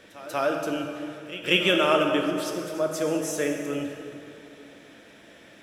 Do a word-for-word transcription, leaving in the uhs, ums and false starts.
regionalen Berufsinformationszentren